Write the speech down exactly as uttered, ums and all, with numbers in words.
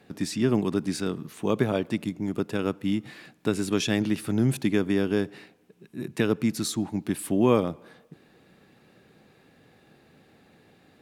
oder dieser Vorbehalte gegenüber Therapie, dass es wahrscheinlich vernünftiger wäre, Therapie zu suchen, bevor